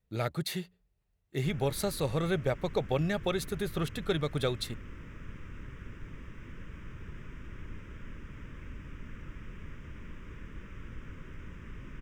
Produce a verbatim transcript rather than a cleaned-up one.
ଲାଗୁଛି, ଏହି ବର୍ଷା ସହରରେ ବ୍ୟାପକ ବନ୍ୟା ପରିସ୍ଥିତି ସୃଷ୍ଟି କରିବାକୁ ଯାଉଛି।